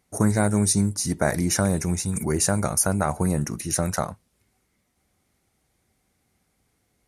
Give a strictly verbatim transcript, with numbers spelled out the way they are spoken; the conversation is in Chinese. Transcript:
婚纱中心及百丽商业中心为香港三大婚宴主题商场。